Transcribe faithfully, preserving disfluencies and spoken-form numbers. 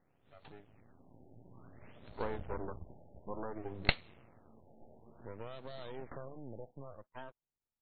كويس والله والله جميل. وبقى بقى ايه فاهم، رحنا اصحاب